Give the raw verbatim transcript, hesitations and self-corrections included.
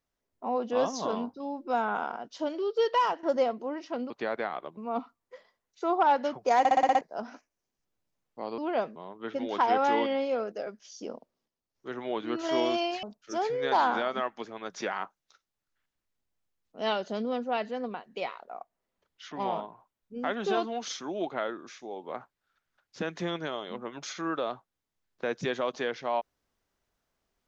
然后我觉得成都吧，哦、成都最大的特点不是成都嗲嗲的吗？说话都嗲嗲的。成都人跟台湾人有点拼。为什么我觉得只有只听见你在那儿不停的夹？没有，成都人说话真的蛮嗲的。是吗？嗯、还是先从食物开始说吧，先听听有什么吃的，再介绍介绍。